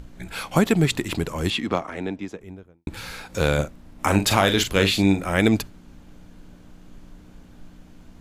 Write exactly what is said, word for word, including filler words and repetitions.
Heute möchte ich mit euch über einen dieser inneren äh, Anteile sprechen, einem